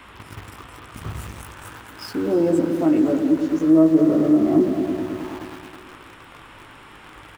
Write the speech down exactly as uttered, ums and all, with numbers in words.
She really isn't funny looking. She's a lovely little man.